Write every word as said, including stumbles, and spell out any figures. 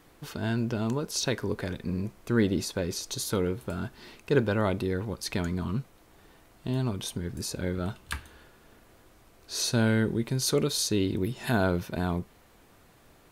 And uh, let's take a look at it in three D space to sort of uh, get a better idea of what's going on. And I'll just move this over. So we can sort of see we have our